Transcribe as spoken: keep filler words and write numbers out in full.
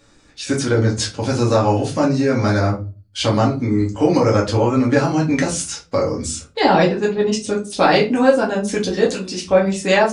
Ich sitze wieder mit Professor Sarah Hofmann hier, meiner charmanten Co-Moderatorin, und wir haben heute einen Gast bei uns. Ja, heute sind wir nicht zu zweit nur, sondern zu dritt, und ich freue mich sehr,